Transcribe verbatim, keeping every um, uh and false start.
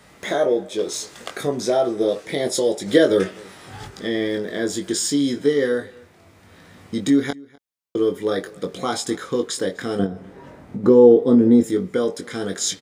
paddle just comes out of the pants altogether. And as you can see there, you do have sort of like the plastic hooks that kind of go underneath your belt to kind of secure